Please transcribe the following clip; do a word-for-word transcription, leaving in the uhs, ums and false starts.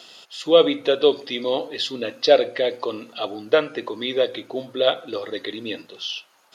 Su hábitat óptimo es una charca con abundante comida que cumpla los requerimientos.